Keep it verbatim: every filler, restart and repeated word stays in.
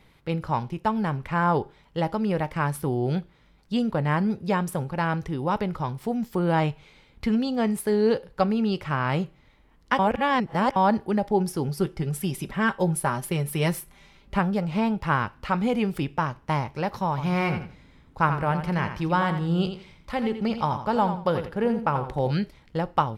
เป็นของที่ต้องนำเข้าและก็มีราคาสูงยิ่งกว่านั้นยามสงครามถือว่าเป็นของฟุ่มเฟือยถึงมีเงินซื้อก็ไม่มีขายอากาศร้อนและร้อนอุณหภูมิสูงสุดถึงสี่สิบห้าองศาเซลเซียสทั้งยังแห้งผากทำให้ริมฝีปากแตกและคอแห้งความร้อนขนาดที่ว่านี้ถ้านึกไม่ออกก็ลองเปิดเครื่องเป่าผมแล้วเป่า